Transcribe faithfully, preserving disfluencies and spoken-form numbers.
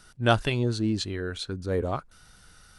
Nothing is easier, said Zadok.